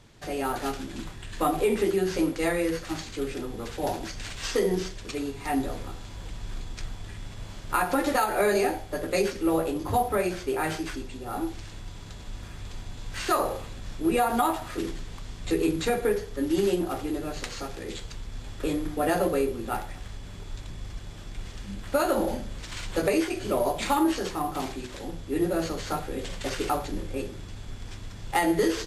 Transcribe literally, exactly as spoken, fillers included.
They are government from introducing various constitutional reforms since the handover. I pointed out earlier that the Basic Law incorporates the I C C P R. So, we are not free to interpret the meaning of universal suffrage in whatever way we like. Furthermore, the Basic Law promises Hong Kong people universal suffrage as the ultimate aim. And this